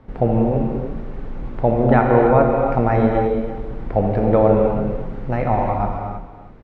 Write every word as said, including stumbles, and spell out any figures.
ผมผมอยากรู้ว่าทำไมผมถึงโดนไล่ออกครับ